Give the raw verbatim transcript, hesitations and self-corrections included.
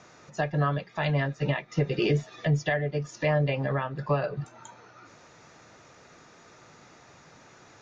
its economic financing activities and started expanding around the globe.